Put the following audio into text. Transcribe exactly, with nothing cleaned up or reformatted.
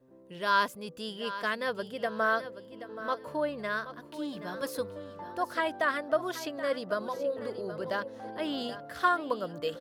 ꯔꯥꯖꯅꯤꯇꯤꯒꯤ ꯀꯥꯟꯅꯕꯒꯤꯗꯃꯛ ꯃꯈꯣꯏꯅ ꯑꯀꯤꯕ ꯑꯃꯁꯨꯡ ꯇꯣꯈꯥꯏ ꯇꯥꯍꯟꯕꯕꯨ ꯁꯤꯡꯅꯔꯤꯕ ꯃꯑꯣꯡꯗꯨ ꯎꯕꯗ ꯑꯩ ꯈꯥꯡꯕ ꯉꯝꯗꯦ꯫